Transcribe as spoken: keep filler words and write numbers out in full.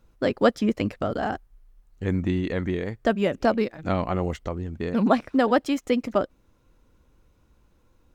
Like, what do you think about that? In the N B A? W N B A. W. No, I don't watch W N B A. Oh my, no, what do you think about